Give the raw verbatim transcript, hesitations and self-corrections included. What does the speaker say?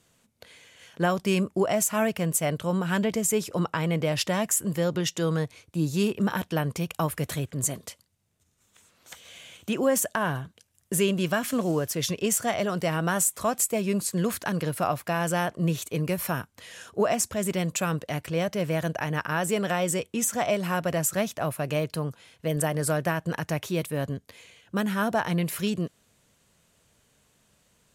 Laut dem U S-Hurrikanzentrum handelt es sich um einen der stärksten Wirbelstürme, die je im Atlantik aufgetreten sind. Die U S A sehen die Waffenruhe zwischen Israel und der Hamas trotz der jüngsten Luftangriffe auf Gaza nicht in Gefahr. U S-Präsident Trump erklärte während einer Asienreise, Israel habe das Recht auf Vergeltung, wenn seine Soldaten attackiert würden. Man habe einen Frieden